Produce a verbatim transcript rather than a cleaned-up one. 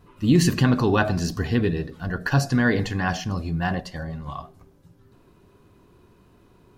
The use of chemical weapons is prohibited under customary international humanitarian law.